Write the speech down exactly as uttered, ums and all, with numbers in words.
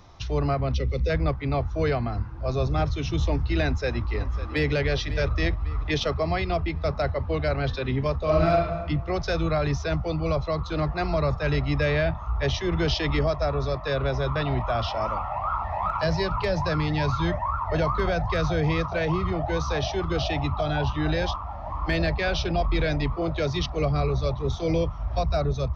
formában csak a tegnapi nap folyamán, azaz március huszonkilencedikén véglegesítették, és csak a mai napig iktatták a polgármesteri hivatalnál, így procedurális szempontból a frakciónak nem maradt elég ideje egy sürgősségi határozattervezet benyújtására. Ezért kezdeményezzük, hogy a következő hétre hívjunk össze egy sürgősségi tanácsgyűlést, melynek első napirendi pontja az iskolahálózatról szóló határozat